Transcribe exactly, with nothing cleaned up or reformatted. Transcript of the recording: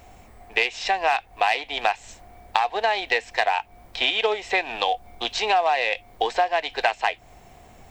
列車が参ります。危ないですから黄色い線の内側へお下がりください。